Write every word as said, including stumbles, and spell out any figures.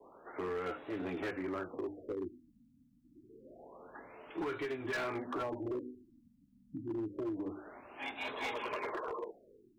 for uh, anything heavy like this. We're getting down gradually.